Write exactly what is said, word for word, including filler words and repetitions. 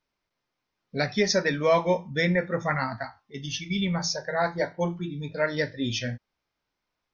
La chiesa del luogo venne profanata ed i civili massacrati a colpi di mitragliatrice.